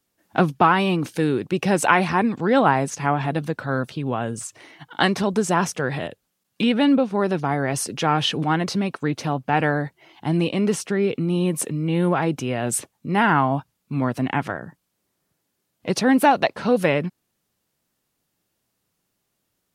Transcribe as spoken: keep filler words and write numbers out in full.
of buying food because I hadn't realized how ahead of the curve he was until disaster hit. Even before the virus, Josh wanted to make retail better, and the industry needs new ideas now more than ever. It turns out that COVID